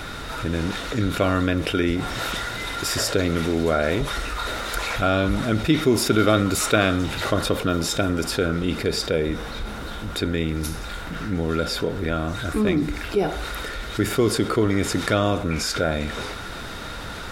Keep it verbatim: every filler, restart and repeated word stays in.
in an environmentally sustainable way. Um, and people sort of understand, quite often understand the term eco-state to mean more or less what we are, I think. Mm, yeah. We thought of calling it a garden stay.